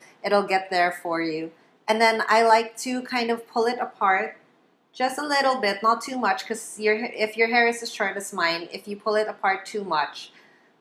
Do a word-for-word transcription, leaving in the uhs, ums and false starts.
it'll get there for you. And then I like to kind of pull it apart just a little bit, not too much, because your if your hair is as short as mine, if you pull it apart too much,